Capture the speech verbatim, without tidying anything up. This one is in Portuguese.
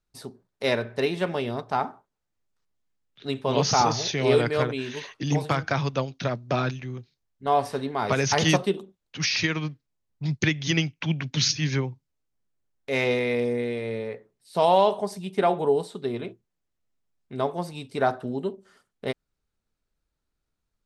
Isso era três da manhã, tá? Limpando o Nossa carro. Eu e senhora, meu cara. amigo. E limpar Conseguimos. carro dá um trabalho. Nossa, demais. Parece A gente só que tirou. o cheiro impregna em tudo possível. é, Só consegui tirar o grosso dele. Não consegui tirar tudo.